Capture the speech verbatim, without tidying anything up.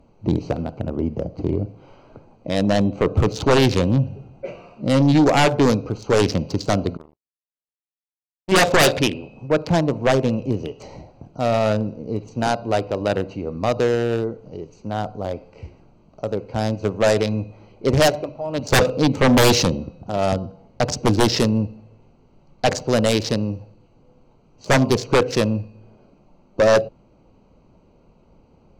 these. I'm not going to read that to you. And then for persuasion, and you are doing persuasion to some degree. The F Y P, what kind of writing is it? Uh, it's not like a letter to your mother. It's not like other kinds of writing. It has components of information, uh, exposition, explanation, some description, but